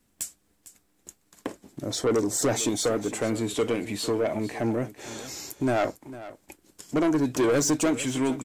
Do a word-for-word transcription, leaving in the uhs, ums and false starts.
I saw a little flash inside the transistor. I don't know if you saw that on camera. Now, what I'm going to do, as the junctions are all